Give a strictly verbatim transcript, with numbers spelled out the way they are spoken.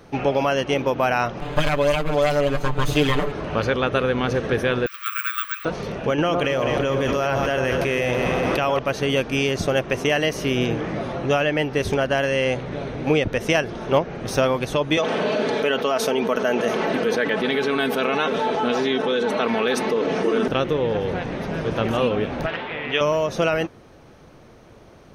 Un poco más de tiempo para, para poder acomodarlo lo mejor posible, ¿no? ¿Va a ser la tarde más especial de tocarlo en las ventas? Pues no creo, creo que todas las tardes que, que hago el pasillo aquí son especiales y indudablemente es una tarde muy especial, ¿no? Es algo que es obvio, pero todas son importantes. Y pese a que tiene que ser una encerrona, no sé si puedes estar molesto por el trato o te han dado bien. Yo solamente